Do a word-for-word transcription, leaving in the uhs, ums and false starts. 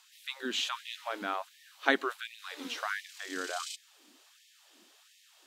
fingers shoved in my mouth, hyperventilating, trying to figure it out.